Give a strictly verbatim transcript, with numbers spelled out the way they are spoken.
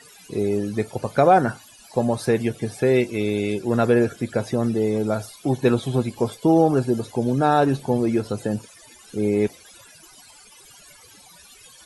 eh, de Copacabana. Como ser, yo que sé, eh, una breve explicación de, las, de los usos y costumbres de los comunarios, cómo ellos hacen, eh,